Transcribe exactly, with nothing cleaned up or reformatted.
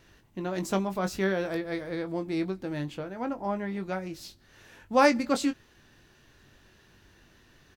You know, and some of us here, I, I, I won't be able to mention. I want to honor you guys. Why? Because you